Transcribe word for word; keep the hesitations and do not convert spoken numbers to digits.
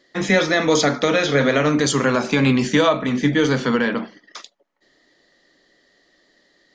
Evidencias de ambos actores revelaron que su relación inició a principios de febrero.